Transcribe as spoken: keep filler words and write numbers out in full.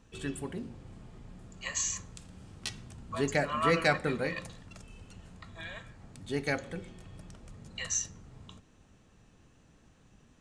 sixteen fourteen? Yes. J, cap J capital, right? Hmm? J capital? Yes.